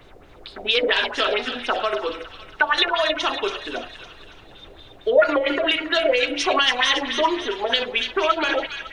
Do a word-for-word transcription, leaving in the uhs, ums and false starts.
দিয়ে যাচ্ছ আমি শুধু সাফার করছি, তাহলে ও এইসব করছিল। ওর মেন্টালিটিটা এই সময় একদম মানে ভীষণ মানে